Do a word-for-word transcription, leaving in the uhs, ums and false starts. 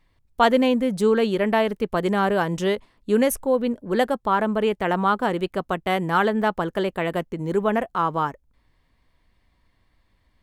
பதினைந்து ஜூலை இரண்டாயிரத்தி பதினாறு அன்று யுனெஸ்கோவின் உலக பாரம்பரிய தளமாக அறிவிக்கப்பட்ட நாலந்தா பல்கலைக்கழகத்தின் நிறுவனர் ஆவார்.